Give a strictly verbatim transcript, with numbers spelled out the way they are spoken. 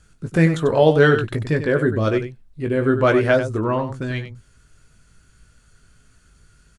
The things were all there to content everybody, yet everybody has the wrong thing.